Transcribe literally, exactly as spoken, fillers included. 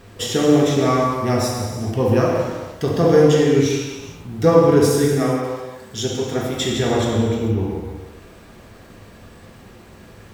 ściągnąć na miasto, na powiat, to to będzie już dobry sygnał, że potraficie działać na rzecz Bogu.